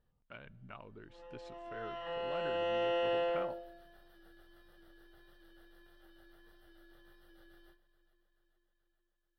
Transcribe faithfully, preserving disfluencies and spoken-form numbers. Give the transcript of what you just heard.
And now there's this affair of the letter to me at the hotel.